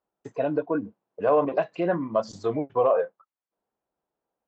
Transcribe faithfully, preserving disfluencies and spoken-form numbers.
الكلام ده كله، اللي هو من الآخر كده ما تصدموش برأيك.